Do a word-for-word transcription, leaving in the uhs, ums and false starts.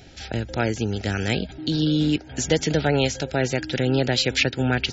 w poezji miganej i zdecydowanie jest to poezja, której nie da się przetłumaczyć